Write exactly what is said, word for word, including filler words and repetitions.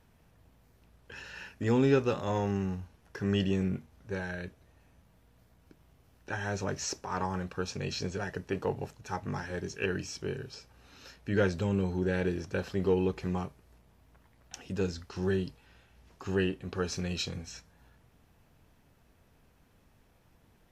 The only other um comedian that that has like spot on impersonations that I could think of off the top of my head is Aries Spears. If you guys don't know who that is, definitely go look him up. He does great, great impersonations.